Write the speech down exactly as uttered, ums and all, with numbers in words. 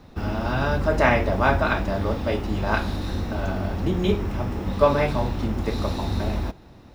เข้าใจแต่ว่าก็อาจจะลดไปทีละนิดๆครับผมก็ไม่ให้เขากินเต็มกระป๋องได้ครับ